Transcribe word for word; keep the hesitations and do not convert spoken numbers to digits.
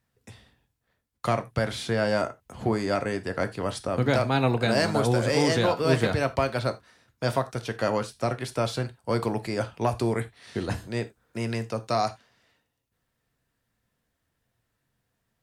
Karppersia ja huijarit ja kaikki vastaavaa. Okei, okay, mä en ole lukenut en muista, uusi, ei, uusia. Ei, ei ehkä pidä paikkansa. Meidän faktacheckaaja voisi tarkistaa sen. Oikolukija, laturi. Kyllä. Niin, niin, niin tota...